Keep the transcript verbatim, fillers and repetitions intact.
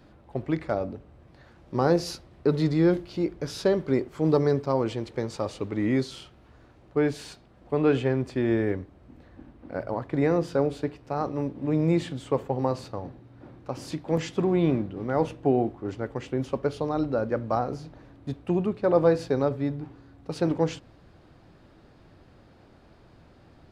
complicado. Mas eu diria que é sempre fundamental a gente pensar sobre isso, pois quando a gente... Uma criança é um ser que está no, no início de sua formação, está se construindo, né, aos poucos, né, construindo sua personalidade. A base de tudo que ela vai ser na vida está sendo construída.